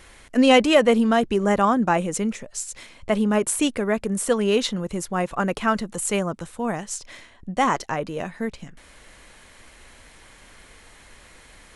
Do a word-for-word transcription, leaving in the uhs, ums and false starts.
and the idea that he might be led on by his interests, that he might seek a reconciliation with his wife on account of the sale of the forest, that idea hurt him.